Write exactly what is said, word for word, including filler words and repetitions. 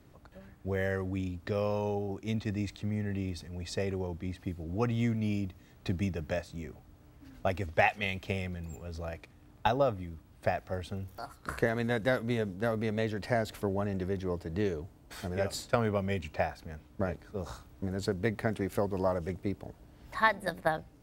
okay. where we go into these communities and we say to obese people, what do you need to be the best you? Like if Batman came and was like, I love you, fat person. Okay, I mean, that, that, would be a, that would be a major task for one individual to do. I mean, that's, tell me about major tasks, man. Right. Like, ugh. I mean, it's a big country filled with a lot of big people. Tons of them.